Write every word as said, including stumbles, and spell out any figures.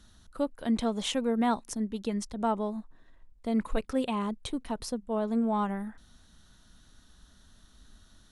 Cook until the sugar melts and begins to bubble. Then quickly add two cups of boiling water.